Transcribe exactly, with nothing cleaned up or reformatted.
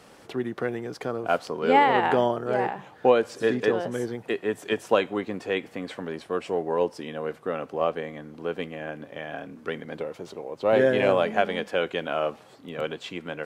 three D printing is kind of absolutely yeah. gone, right? Yeah. Well, it's it, detail's it's amazing. It, it's it's like we can take things from these virtual worlds that you know we've grown up loving and living in, and bring them into our physical worlds, right? Yeah, you know, yeah. like having a token of you know an achievement or